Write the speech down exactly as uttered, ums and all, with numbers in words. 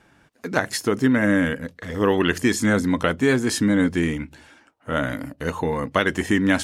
Εντάξει, το ότι είμαι ευρωβουλευτής της Νέας Δημοκρατίας δεν σημαίνει ότι ε, έχω παραιτηθεί μιας